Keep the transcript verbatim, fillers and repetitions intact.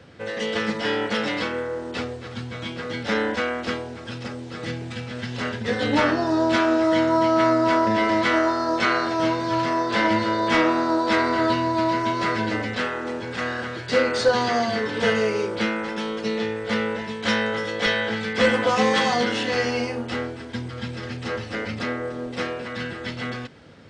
Takes all the blame, put them all to shame.